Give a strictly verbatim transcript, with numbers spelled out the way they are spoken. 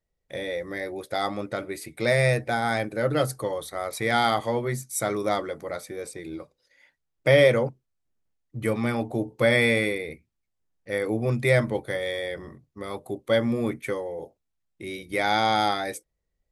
Eh, me gustaba montar bicicleta, entre otras cosas. Hacía hobbies saludables, por así decirlo. Pero yo me ocupé, eh, hubo un tiempo que me ocupé mucho y ya